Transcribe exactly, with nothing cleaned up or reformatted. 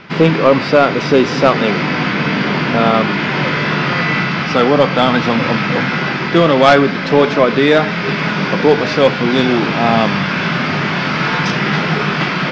I think I'm starting to see something. Um, so what I've done is I'm, I'm doing away with the torch idea. I bought myself a little um,